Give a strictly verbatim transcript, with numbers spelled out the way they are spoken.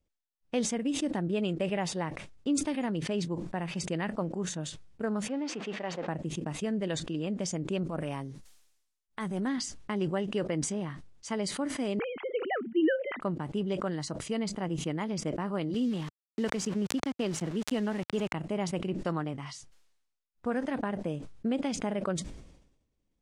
El servicio también integra Slack, Instagram y Facebook para gestionar concursos, promociones y cifras de participación de los clientes en tiempo real. Además, al igual que OpenSea, Salesforce es compatible con las opciones tradicionales de pago en línea, lo que significa que el servicio no requiere carteras de criptomonedas. Por otra parte, Meta está reconstruyendo